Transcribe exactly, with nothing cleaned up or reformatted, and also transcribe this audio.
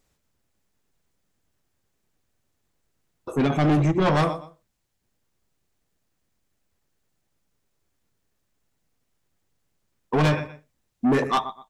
C'est la famille du Nord, hein? Ouais. Mais ah,